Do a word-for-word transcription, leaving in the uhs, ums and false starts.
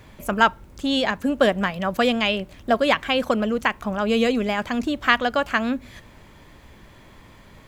สำหรับที่เพิ่งเปิดใหม่เนาะเพราะยังไงเราก็อยากให้คนมารู้จักของเราเยอะๆอยู่แล้วทั้งที่พักแล้วก็ทั้ง